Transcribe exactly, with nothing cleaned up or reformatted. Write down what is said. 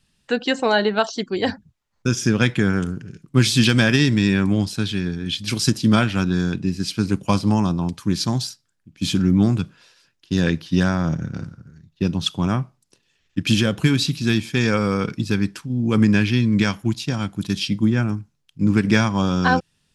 Tokyo s'en allait vers Shibuya. Ça, c'est vrai que moi, je suis jamais allé, mais euh, bon, ça, j'ai j'ai toujours cette image là, de- des espèces de croisements là, dans tous les sens. Et puis, c'est le monde qui a, qui a, euh, qui a dans ce coin-là. Et puis, j'ai appris aussi qu'ils avaient fait, euh, ils avaient tout aménagé, une gare routière à côté de Shibuya, là. Une nouvelle gare. euh, Ah